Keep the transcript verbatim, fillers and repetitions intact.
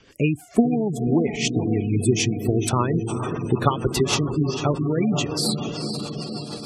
A fool's wish to be a musician full-time. The competition is outrageous.